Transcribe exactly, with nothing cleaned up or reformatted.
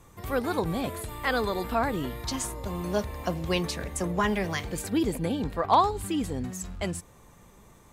For a little mix and a little party. Just the look of winter. It's a wonderland. The suite is named for all seasons and